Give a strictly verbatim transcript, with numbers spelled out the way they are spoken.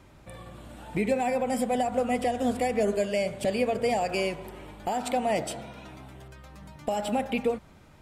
Video में आगे बढ़ने से पहले आप लोग मेरे चैनल को सब्सक्राइब जरूर कर लें। चलिए बढ़ते हैं आगे। आज का मैच पांचवा टी ट्वेंटी